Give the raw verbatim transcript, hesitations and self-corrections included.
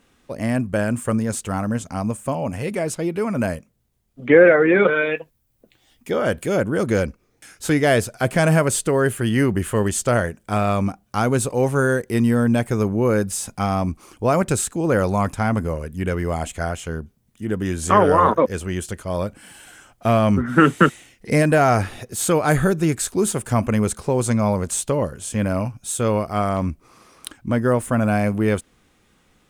and Ben from the Astronomers on the phone. Hey, guys, how you doing tonight? Good. How are you? Good. Good, good, real good. So, you guys, I kind of have a story for you before we start. Um, I was over in your neck of the woods. Um, well, I went to school there a long time ago at U W Oshkosh, or U W zero, oh, wow. as we used to call it. Um, and uh, so I heard the Exclusive Company was closing all of its stores, you know. So um, my girlfriend and I, we have